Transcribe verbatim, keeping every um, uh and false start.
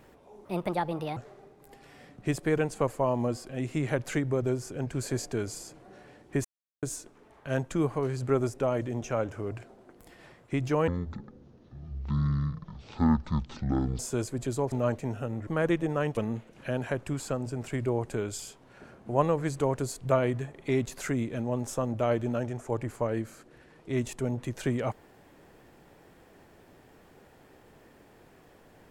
in Punjab, India. His parents were farmers. He had three brothers and two sisters. His sisters and two of his brothers died in childhood. He joined the thirtieth Lancers, which is also nineteen hundred. Married in nineteen and had two sons and three daughters. One of his daughters died age three and one son died in nineteen forty-five, age twenty-three.